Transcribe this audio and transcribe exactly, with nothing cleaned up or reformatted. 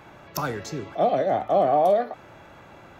Fire too. Oh yeah. Oh, oh,